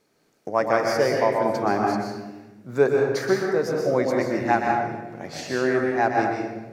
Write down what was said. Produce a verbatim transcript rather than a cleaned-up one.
Like I say oftentimes, the truth doesn't always make me happy, but I sure am happy